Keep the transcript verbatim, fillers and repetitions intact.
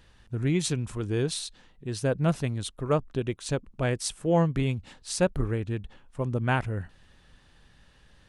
The reason for this is that nothing is corrupted except by its form being separated from the matter.